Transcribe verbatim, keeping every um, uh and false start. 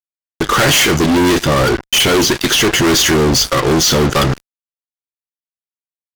The crash of the U E F O shows that extraterrestrials are also vulnerable.